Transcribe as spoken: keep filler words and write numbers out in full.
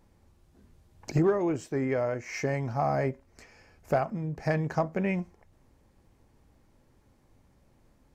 Hero is the uh, Shanghai fountain pen company.